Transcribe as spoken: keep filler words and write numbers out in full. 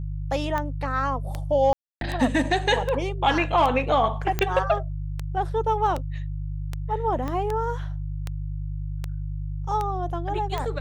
ตีลังกาโค้งแบบหัวทิ่มอ๋อนึกออกนึกออกกันมาแล้วคือต้องแบบมันหมดได้วะเออต้องก็เลยแบบ